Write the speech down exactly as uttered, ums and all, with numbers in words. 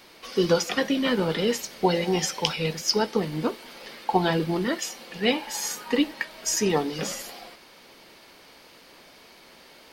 Los patinadores pueden escoger su atuendo, con algunas restricciones.